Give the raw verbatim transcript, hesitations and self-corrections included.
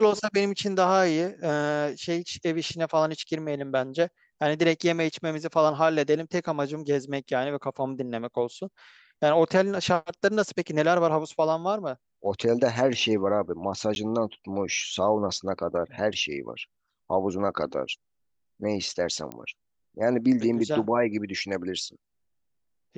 olsa benim için daha iyi. Ee, şey ev işine falan hiç girmeyelim bence. Yani direkt yeme içmemizi falan halledelim. Tek amacım gezmek yani ve kafamı dinlemek olsun. Yani otelin şartları nasıl peki? Neler var? Havuz falan var mı? Otelde her şey var abi. Masajından tutmuş, saunasına kadar her şey var. Havuzuna kadar. Ne istersen var. Yani E, bildiğin bir Güzel. Dubai gibi düşünebilirsin.